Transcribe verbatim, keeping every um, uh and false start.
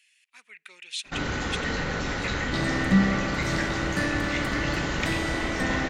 I would go to such a place.